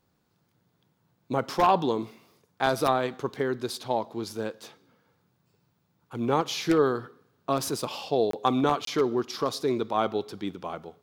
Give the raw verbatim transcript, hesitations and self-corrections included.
My problem as I prepared this talk was that I'm not sure us as a whole, I'm not sure we're trusting the Bible to be the Bible.